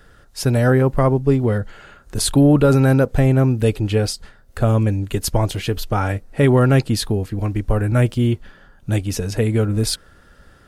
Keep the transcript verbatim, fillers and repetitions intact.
scenario probably, where the school doesn't end up paying them. They can just come and get sponsorships by, hey, we're a Nike school. If you want to be part of Nike, Nike says, hey, go to this.